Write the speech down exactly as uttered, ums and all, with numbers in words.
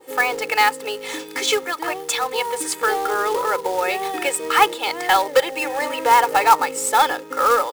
frantic and asked me, could you real quick tell me if this is for a girl or a boy? Because I can't tell, but it'd be really bad if I got my son a girl.